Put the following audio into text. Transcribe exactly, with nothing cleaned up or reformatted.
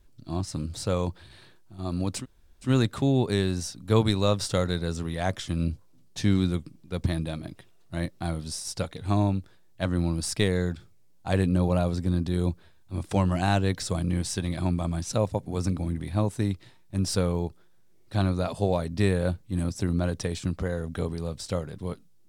Awesome. So um, what's really cool is Go Be Love started as a reaction to the, the pandemic, right? I was stuck at home. Everyone was scared. I didn't know what I was going to do. I'm a former addict, so I knew sitting at home by myself wasn't going to be healthy. And so kind of that whole idea, you know, through meditation and prayer of Go Be Love started. What